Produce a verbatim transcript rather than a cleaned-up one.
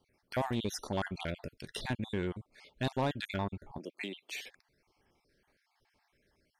Darius climbed out of the canoe and lay down on the beach.